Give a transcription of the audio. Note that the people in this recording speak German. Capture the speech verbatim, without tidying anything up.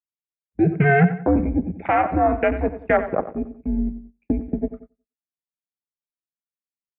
Mhm. Partner und dann setzt sich aufs Ab.